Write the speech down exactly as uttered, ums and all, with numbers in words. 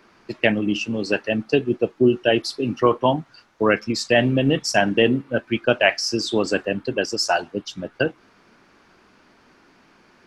The cannulation was attempted with a pull-type sphincterotomy for at least ten minutes, and then a pre-cut access was attempted as a salvage method.